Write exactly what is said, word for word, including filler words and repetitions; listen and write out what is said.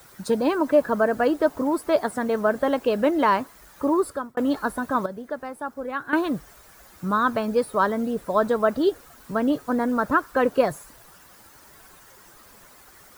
जॾहिं मूंखे ख़बर पई त क्रूज़ ते असांजे वरितल केबिन लाइ क्रूज़ कंपनी असां खां वधीक पैसा फुरिया आहिनि, मां पंहिंजे सुवालनि जी फ़ौज वठी वञी उन्हनि मथां कड़कियसि।